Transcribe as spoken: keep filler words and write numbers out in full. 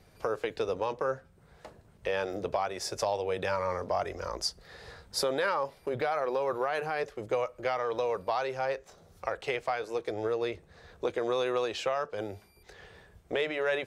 perfect to the bumper, and the body sits all the way down on our body mounts. So now we've got our lowered ride height, we've got, got our lowered body height, our K five's looking really, looking really, really sharp and maybe ready